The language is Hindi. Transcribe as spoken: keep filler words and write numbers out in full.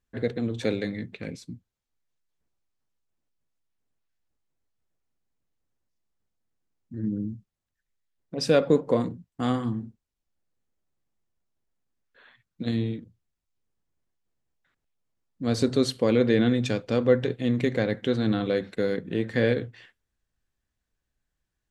करके हम लोग चल लेंगे क्या इसमें। हम्म। वैसे आपको कौन। हाँ। नहीं, वैसे तो स्पॉइलर देना नहीं चाहता, बट इनके कैरेक्टर्स हैं ना, लाइक एक है।